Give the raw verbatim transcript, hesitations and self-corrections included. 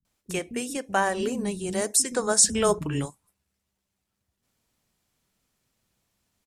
και πήγε πάλι να γυρέψει το Βασιλόπουλο.